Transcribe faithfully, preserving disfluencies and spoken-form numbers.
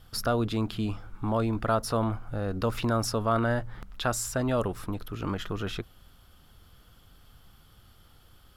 Zostały dzięki moim pracom dofinansowane. Czas seniorów. Niektórzy myślą, że się